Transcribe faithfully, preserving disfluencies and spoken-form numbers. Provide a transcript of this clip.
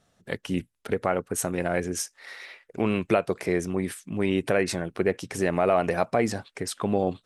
Aquí preparo pues también a veces un plato que es muy, muy tradicional pues de aquí que se llama la bandeja paisa, que es como